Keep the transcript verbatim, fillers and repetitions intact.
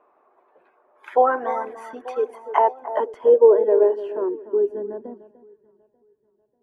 Four men seated at a table in a restaurant with another